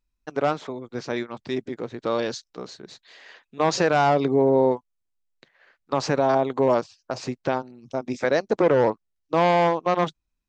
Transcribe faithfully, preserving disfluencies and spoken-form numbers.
tendrán sus desayunos típicos y todo eso. Entonces, no será algo, no será algo as- así tan, tan diferente, pero no, no nos